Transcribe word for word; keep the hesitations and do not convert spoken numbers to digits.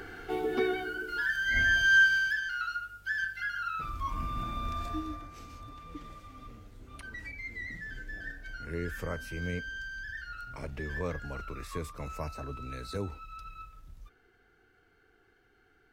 Ei, frații mei, adevăr mărturisesc în fața lui Dumnezeu